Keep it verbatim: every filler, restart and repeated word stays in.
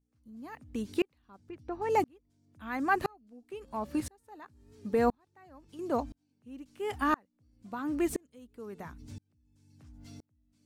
ᱤᱧᱟᱹᱜ ᱴᱤᱠᱤᱴ ᱦᱟᱹᱯᱤᱫ ᱫᱚᱦᱚᱭ ᱞᱟᱹᱜᱤᱫ ᱟᱭᱢᱟ ᱫᱷᱟᱣ ᱵᱩᱠᱤᱝ ᱚᱯᱷᱤᱥᱟᱨ ᱥᱟᱞᱟᱜ ᱵᱮᱣᱦᱟᱨ ᱛᱟᱭᱚᱢ ᱤᱧ ᱫᱚ ᱦᱤᱨᱠᱷᱟᱹ ᱟᱨ ᱵᱟᱝ ᱵᱮᱥᱤᱧ ᱟᱹᱭᱠᱟᱹᱣ ᱮᱫᱟ ᱾